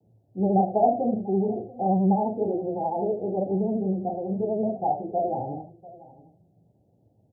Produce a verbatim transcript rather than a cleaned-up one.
nella parte in cui è un marchio regionale e rappresenta l'intervento del mercato italiano.